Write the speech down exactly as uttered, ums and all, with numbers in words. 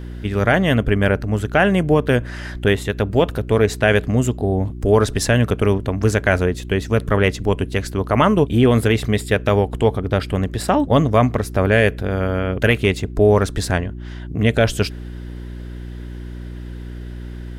видел ранее, например, это музыкальные боты, то есть это бот, который ставит музыку по расписанию, которое там, вы заказываете, то есть вы отправляете боту текстовую команду, и он в зависимости от того, кто когда что написал, он вам проставляет э, треки эти по расписанию. Мне кажется, что